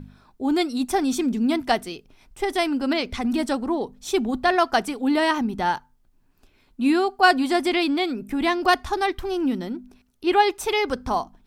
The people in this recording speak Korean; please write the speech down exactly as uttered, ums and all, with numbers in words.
오는 이천이십육 년까지 최저임금을 단계적으로 십오 달러까지 올려야 합니다. 뉴욕과 뉴저지를 잇는 교량과 터널 통행료는 일월 칠일부터